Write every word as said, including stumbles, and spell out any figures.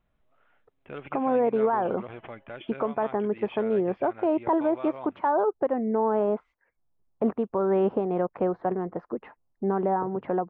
como derivado y compartan muchos sonidos. Ok, tal vez sí he escuchado, pero no es el tipo de género que usualmente escucho. No le he dado mucho la